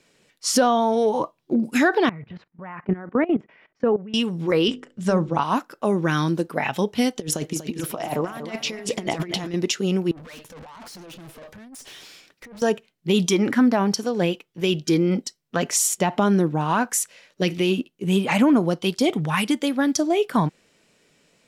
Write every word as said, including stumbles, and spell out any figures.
So Herb and I are just racking our brains. So we rake the rock around the gravel pit. There's like these like beautiful these Adirondack chairs, and every time in between we rake the rock so there's no footprints. Herb's like, they didn't come down to the lake. They didn't like step on the rocks. Like they, they, I don't know what they did. Why did they run to Lake Home?